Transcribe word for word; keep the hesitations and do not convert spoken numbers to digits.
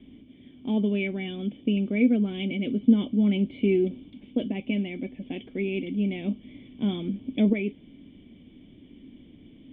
all the way around the engraver line, and it was not wanting to slip back in there because I'd created, you know, um, a raised